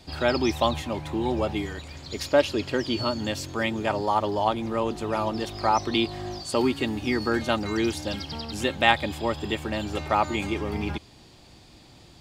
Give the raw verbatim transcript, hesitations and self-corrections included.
Incredibly functional tool, whether you're especially turkey hunting this spring. We got a lot of logging roads around this property, so we can hear birds on the roost and zip back and forth to different ends of the property and get where we need to.